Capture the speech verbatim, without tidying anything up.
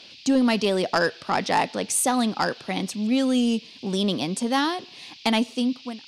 doing my daily art project, like selling art prints, really leaning into that. And I think when